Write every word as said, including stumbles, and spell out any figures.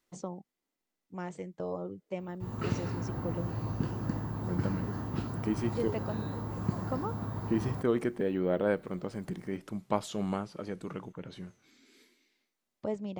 eso más en todo el tema de mi proceso psicológico. Cuéntame, ¿qué hiciste? Yo te con... ¿Cómo? ¿Qué hiciste hoy que te ayudara de pronto a sentir que diste un paso más hacia tu recuperación? Pues mira,